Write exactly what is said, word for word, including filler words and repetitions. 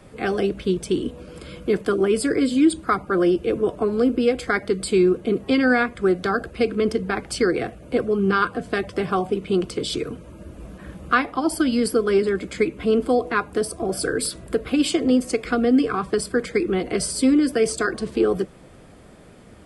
L A P T. If the laser is used properly, it will only be attracted to and interact with dark pigmented bacteria. It will not affect the healthy pink tissue. I also use the laser to treat painful aphthous ulcers. The patient needs to come in the office for treatment as soon as they start to feel the